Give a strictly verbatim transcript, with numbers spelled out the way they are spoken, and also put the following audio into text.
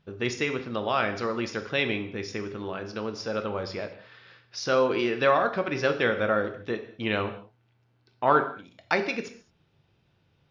they stay within the lines, or at least they're claiming they stay within the lines. No one's said otherwise yet. So there are companies out there that are that you know aren't. I think it's